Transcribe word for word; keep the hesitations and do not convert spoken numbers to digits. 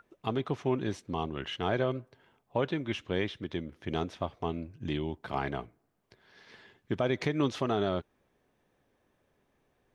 Am Mikrofon ist Manuel Schneider, heute im Gespräch mit dem Finanzfachmann Leo Greiner. Wir beide kennen uns von einer